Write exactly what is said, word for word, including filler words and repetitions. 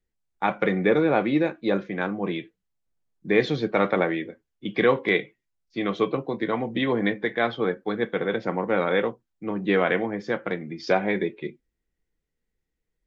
aprender de la vida y al final morir. De eso se trata la vida. Y creo que si nosotros continuamos vivos en este caso, después de perder ese amor verdadero, nos llevaremos ese aprendizaje de que